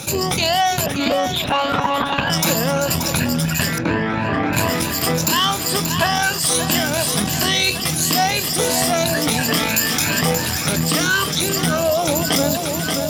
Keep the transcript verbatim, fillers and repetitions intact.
Out to pasture, think it's safe to say, the time can open.